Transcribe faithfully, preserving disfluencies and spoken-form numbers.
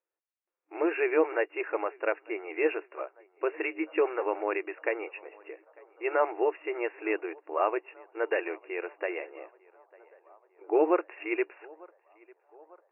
Мы живем на тихом островке невежества посреди темного моря бесконечности, и нам вовсе не следует плавать на далекие расстояния. Говард Филлипс.